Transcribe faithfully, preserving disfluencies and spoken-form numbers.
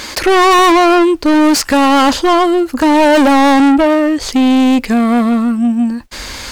Trovant os gallaf galambe sigan.